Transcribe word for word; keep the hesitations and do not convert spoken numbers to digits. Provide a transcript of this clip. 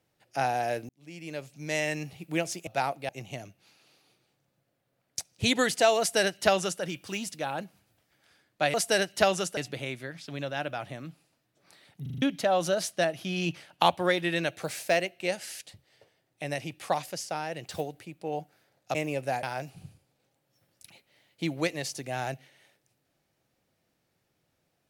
uh, leading of men. We don't see about God in him. Hebrews tell us that it tells us that he pleased God. By us that it tells us that his behavior, so we know that about him. Jude tells us that he operated in a prophetic gift and that he prophesied and told people of any of that God. He witnessed to God.